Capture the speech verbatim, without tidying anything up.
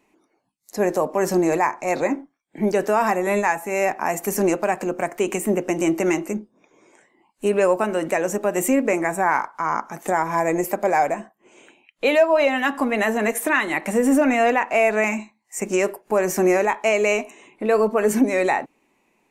sobre todo por el sonido de la R. Yo te voy a dejar el enlace a este sonido para que lo practiques independientemente. Y luego cuando ya lo sepas decir, vengas a, a, a trabajar en esta palabra. Y luego viene una combinación extraña, que es ese sonido de la R, seguido por el sonido de la L, y luego por el sonido de la D.